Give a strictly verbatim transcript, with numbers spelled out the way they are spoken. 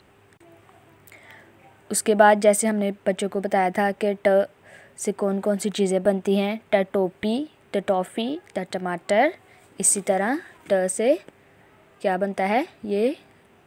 उसके बाद जैसे हमने बच्चों को बताया था कि ट से कौन कौन सी चीज़ें बनती हैं, ट टोपी, ट टॉफ़ी, ट टमाटर। इसी तरह ट से क्या बनता है, ये